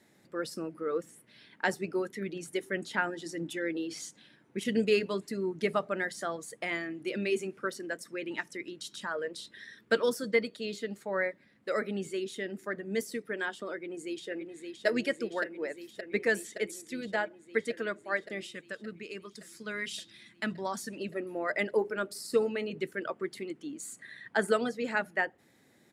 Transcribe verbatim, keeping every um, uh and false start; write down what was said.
personal growth. As we go through these different challenges and journeys, we shouldn't be able to give up on ourselves and the amazing person that's waiting after each challenge, but also dedication for the organization, for the Miss Supranational organization, organization that we get to work with, because it's through that particular partnership that we'll be able to flourish and blossom even more and open up so many different opportunities. As long as we have that